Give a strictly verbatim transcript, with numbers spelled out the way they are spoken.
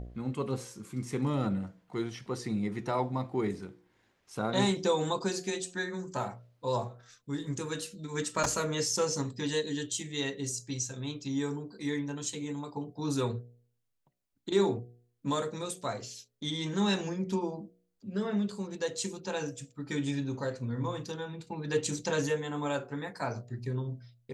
Não todo fim de semana, coisa tipo assim, evitar alguma coisa, É, sabe? então, uma coisa que eu ia te perguntar, ó, o- então eu vou te, eu vou te passar a minha situação, porque eu já, eu já tive é, esse pensamento e eu, nunca, eu ainda não cheguei numa conclusão. Eu moro com meus pais e não é muito, não é muito convidativo trazer, tipo, porque eu divido o quarto com meu irmão, então não é muito convidativo trazer a minha namorada para minha casa, porque eu não,